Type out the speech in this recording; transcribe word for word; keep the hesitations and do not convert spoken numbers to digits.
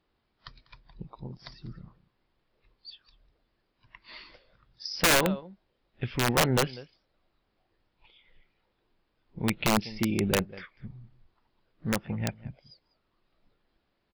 equals zero. So, if we run this, we can see that nothing happens.